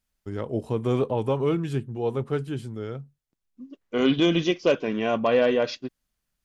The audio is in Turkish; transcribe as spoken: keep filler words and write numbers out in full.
Ya o kadar adam ölmeyecek mi? Bu adam kaç yaşında ya? Öldü ölecek zaten ya. Bayağı yaşlı.